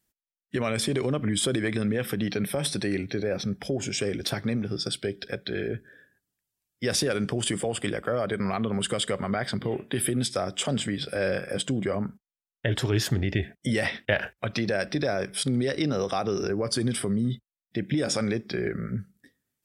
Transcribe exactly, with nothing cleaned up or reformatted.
Jamen, når jeg siger det underbelyst, så er det i virkeligheden mere, fordi den første del, det der sådan prosociale taknemmelighedsaspekt, at øh, jeg ser den positive forskel, jeg gør, og det er nogle andre, der måske også gør mig opmærksom på, det findes der tonsvis af, af studier om. Altruismen i det. Ja, ja. Og det der, det der sådan mere indadrettet, what's in it for me, det bliver sådan lidt, øh,